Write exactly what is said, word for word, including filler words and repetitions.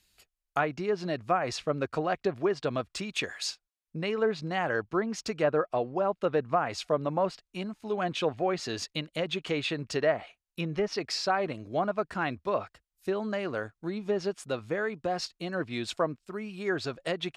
Ideas and advice from the collective wisdom of teachers. Naylor's Natter brings together a wealth of advice from the most influential voices in education today. In this exciting, one-of-a-kind book, Phil Naylor revisits the very best interviews from three years of education